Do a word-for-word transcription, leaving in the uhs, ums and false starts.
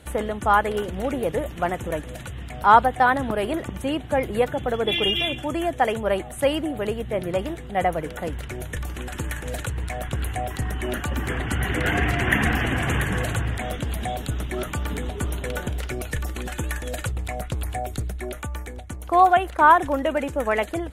செல்லும் பாதையை மூடியது வனத்துறை. ஆபத்தான முறையில் ஜீப்கள் இயக்கப்படுவது குறித்து புதிய தலைமுறை செய்தி வெளியிட்ட நிலையில் நடவடிக்கை. கோவை கார் குண்டுவெடிப்பு வழக்கில்